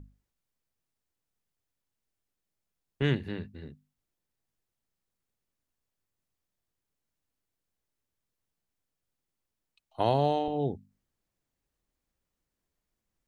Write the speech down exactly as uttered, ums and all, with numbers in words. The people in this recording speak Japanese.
うん、うん、うん。ああ。